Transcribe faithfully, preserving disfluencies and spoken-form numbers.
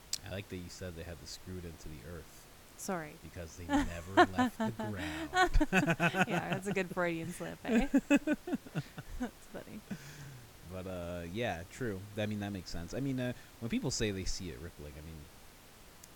I like that you said they had to screw it into the earth. Sorry. Because they never left the ground. Yeah, that's a good Freudian slip, eh? That's funny. But, uh, yeah, true. I mean, that makes sense. I mean, uh, when people say they see it rippling, I mean,